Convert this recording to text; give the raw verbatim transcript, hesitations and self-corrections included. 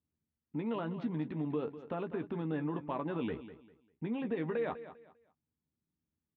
നിങ്ങൾ അഞ്ച് മിനിറ്റ് മുമ്പ് സ്ഥലത്ത് എത്തുമെന്ന് എന്നോട് പറഞ്ഞതല്ലേ? നിങ്ങൾ ഇത് എവിടെയാ?